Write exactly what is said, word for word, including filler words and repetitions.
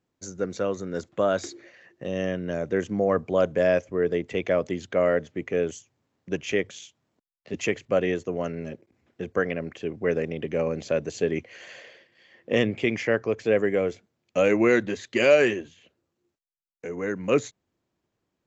themselves in this bus, and uh, there's more bloodbath where they take out these guards because the chick's the chick's buddy is the one that is bringing them to where they need to go inside the city. And King Shark looks at everyone and goes, I wear disguise. I wear must.